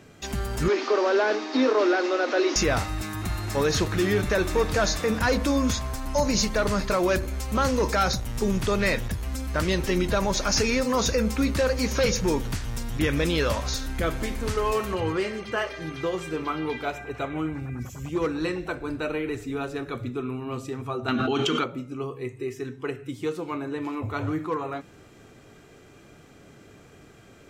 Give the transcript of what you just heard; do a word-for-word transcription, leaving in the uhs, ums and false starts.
Luis Corbalán y Rolando Natalicia. Podés suscribirte al podcast en iTunes o visitar nuestra web mangocast punto net. También te invitamos a seguirnos en Twitter y Facebook. Bienvenidos. Capítulo noventa y dos de MangoCast. Estamos en violenta cuenta regresiva hacia el capítulo número cien. Faltan ocho capítulos. Este es el prestigioso panel de MangoCast. Luis Corbalán.